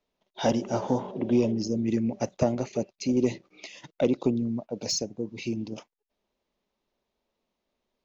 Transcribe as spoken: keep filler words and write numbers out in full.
Hari aho rwiyemezamirimo atanga fagitire ariko nyuma agasabwa guhindura